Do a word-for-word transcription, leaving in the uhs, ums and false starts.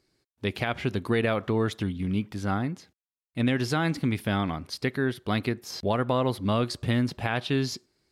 They capture the great outdoors through unique designs, and their designs can be found on stickers, blankets, water bottles, mugs, pins, patches,